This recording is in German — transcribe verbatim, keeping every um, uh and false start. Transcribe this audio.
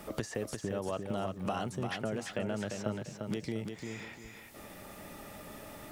besetzt. Wir erwarten ein wahnsinnig schnelles Rennen. Es sind wirklich